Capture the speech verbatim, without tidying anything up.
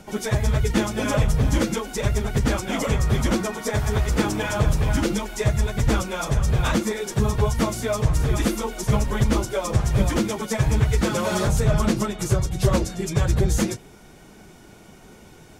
What you acting like it down now? You know you acting like it down now. You know what you acting like it down now. You know you acting like it down now. I did the club off off show. This flow is gon' bring logo. You know what you acting like it down now. I say I wanna run it cause I'm in control. Even now they couldn't see it.